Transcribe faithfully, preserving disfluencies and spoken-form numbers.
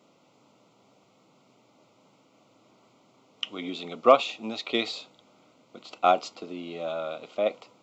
We're using a brush in this case, which adds to the uh, effect.